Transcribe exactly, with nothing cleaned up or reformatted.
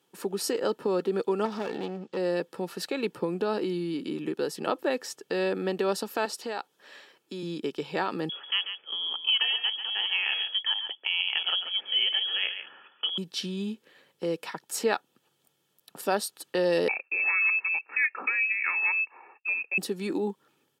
fokuseret på det med underholdning øh, på forskellige punkter i, i løbet af sin opvækst, øh, men det var så først her, i ikke her, men i G-karakter, øh, først øh, interview